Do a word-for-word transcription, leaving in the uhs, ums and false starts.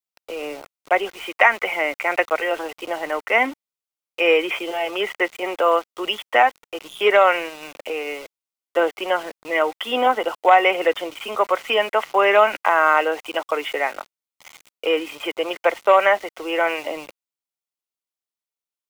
eh, varios visitantes eh, que han recorrido los destinos de Neuquén. Eh, diecinueve mil setecientos turistas eligieron eh, los destinos neuquinos, de los cuales el ochenta y cinco por ciento fueron a los destinos cordilleranos. Eh, diecisiete mil personas estuvieron en